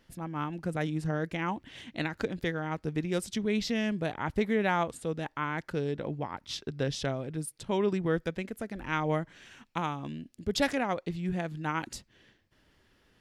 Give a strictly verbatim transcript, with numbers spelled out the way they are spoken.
my mom because I use her account and I couldn't figure out the video situation, but I figured it out so that I could watch the show. It is totally worth, I think it's like an hour. Um, but check it out if you have not